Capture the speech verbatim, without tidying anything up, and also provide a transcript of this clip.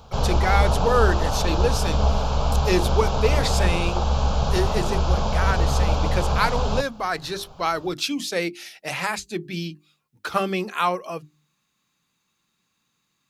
to God's word and say, listen, is what they're saying, is, is it what God is saying? Because I don't live by just by what you say. It has to be coming out of